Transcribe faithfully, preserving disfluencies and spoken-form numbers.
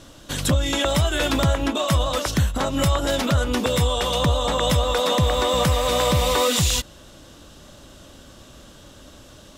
تو یار من باش، همراه من باش.